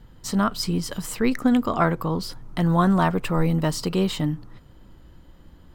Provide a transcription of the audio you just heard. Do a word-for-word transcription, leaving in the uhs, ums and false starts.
synopses of three clinical articles and one laboratory investigation.